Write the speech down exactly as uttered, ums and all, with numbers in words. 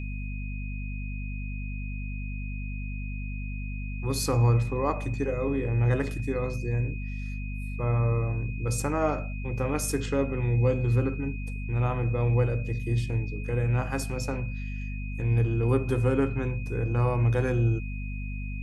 بص، هو الفروع كتيرة قوي، يعني مجالات كتيرة قصدي يعني. ف بس انا متمسك شويه بالموبايل ديفلوبمنت، ان انا اعمل بقى موبايل ابلكيشنز وكده، لان انا حاسس مثلا ان الويب ديفلوبمنت اللي هو مجال